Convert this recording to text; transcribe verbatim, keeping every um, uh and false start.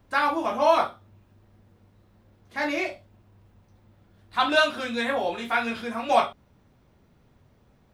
เจ้าผู้ขอโทษแค่นี้ทำเรื่องคืนเงินให้ผมรีฟันเงินคืนทั้งหมด